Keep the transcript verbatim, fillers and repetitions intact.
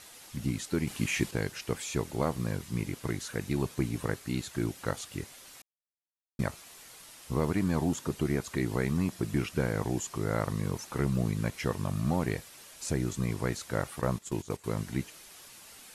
где историки считают, что все главное в мире происходило по европейской указке. Во время русско-турецкой войны, побеждая русскую армию в Крыму и на Черном море, союзные войска французов и англичан